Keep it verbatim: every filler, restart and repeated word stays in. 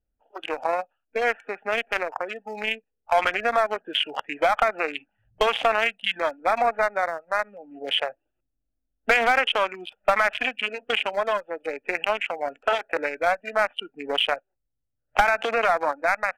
خودروها به استثنای پلاک‌های بومی، حاملین مواد سوختی و غذایی به استان‌های گیلان و مازندران ممنوع میباشد. محور چالوس و مسیر جنوب به شمال آزادراه تهران شمال تا اطلاع بعدی مسدود میباشد. تردد روان در مسیر